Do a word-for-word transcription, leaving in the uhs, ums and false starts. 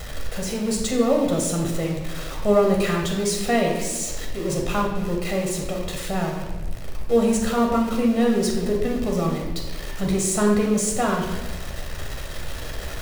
because he was too old or something, or on account of his face. It was a palpable case of Doctor Fell. Or his carbuncly nose with the pimples on it, and his sandy moustache.